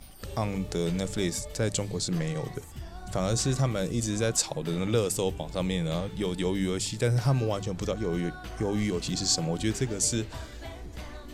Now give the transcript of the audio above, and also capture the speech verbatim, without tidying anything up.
on 的 Netflix 在中国是没有的，反而是他们一直在炒的那热搜榜上面呢有鱿鱼游戏，但是他们完全不知道鱿鱼鱿鱼游戏是什么。我觉得这个是